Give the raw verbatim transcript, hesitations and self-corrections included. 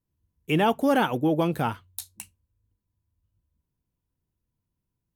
Ina koren agogonka?